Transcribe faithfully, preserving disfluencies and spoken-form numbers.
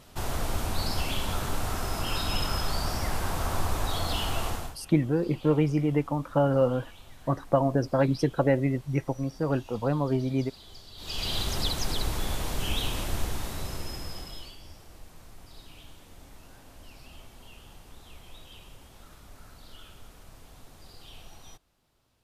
Ce qu'il veut, il peut résilier des contrats, euh, entre parenthèses. Par exemple, s'il travaille avec des fournisseurs, il peut vraiment résilier des...